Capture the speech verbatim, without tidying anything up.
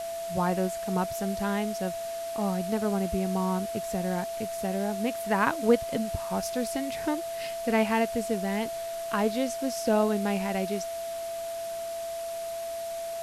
why those come up sometimes of, oh, I'd never want to be a mom, et cetera, et cetera. Mix that with imposter syndrome that I had at this event. I just was so in my head. I just